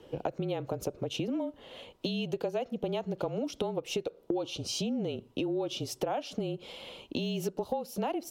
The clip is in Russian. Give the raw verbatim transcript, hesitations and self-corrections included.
отменяем концепт мачизма и доказать непонятно кому, что он вообще-то очень сильный и очень страшный. И из-за плохого сценария